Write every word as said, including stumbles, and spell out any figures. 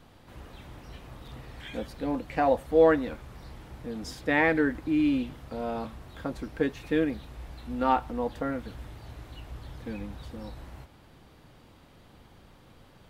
That's going to California in standard E uh, concert pitch tuning, not an alternative tuning. So.